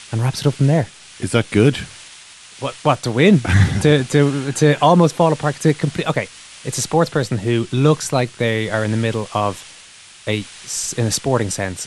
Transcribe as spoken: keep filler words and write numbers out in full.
and wraps it up from there. Is that good? What? What to win? to to to almost fall apart? To complete? Okay, it's a sports person who looks like they are in the middle of a in a sporting sense